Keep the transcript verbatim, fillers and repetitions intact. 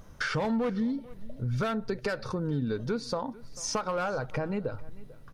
Chambaudy, vingt-quatre mille deux cents Sarlat-la-Canéda